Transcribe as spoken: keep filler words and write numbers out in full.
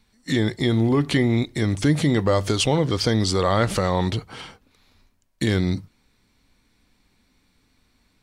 in in looking, in thinking about this, one of the things that I found in